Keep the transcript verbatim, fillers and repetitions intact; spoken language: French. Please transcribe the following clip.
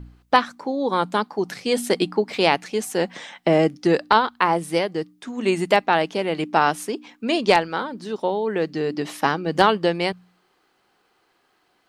parcours en tant qu'autrice et co-créatrice euh, de A à Z, de toutes les étapes par lesquelles elle est passée, mais également du rôle de, de femme dans le domaine